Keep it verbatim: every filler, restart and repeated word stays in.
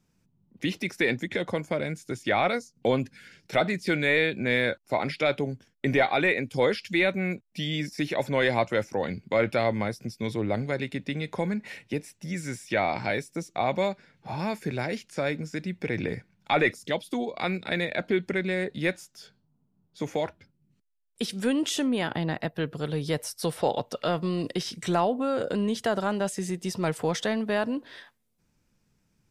wichtigste Entwicklerkonferenz des Jahres und traditionell eine Veranstaltung, in der alle enttäuscht werden, die sich auf neue Hardware freuen, weil da meistens nur so langweilige Dinge kommen. Jetzt dieses Jahr heißt es aber, ah, vielleicht zeigen sie die Brille. Alex, glaubst du an eine Apple-Brille jetzt sofort? Ich wünsche mir eine Apple-Brille jetzt sofort. Ähm, ich glaube nicht daran, dass sie sie diesmal vorstellen werden.